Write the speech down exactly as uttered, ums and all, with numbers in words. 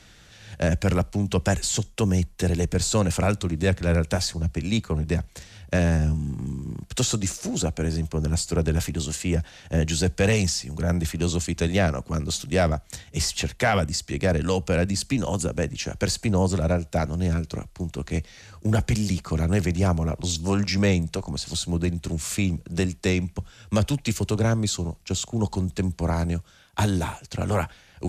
eh, per l'appunto per sottomettere le persone. Fra l'altro l'idea che la realtà sia una pellicola, un'idea eh, piuttosto diffusa per esempio nella storia della filosofia. eh, Giuseppe Renzi, un grande filosofo italiano, quando studiava e cercava di spiegare l'opera di Spinoza, beh diceva, per Spinoza la realtà non è altro appunto che una pellicola, noi vediamo lo svolgimento come se fossimo dentro un film del tempo, ma tutti i fotogrammi sono ciascuno contemporaneo all'altro. Allora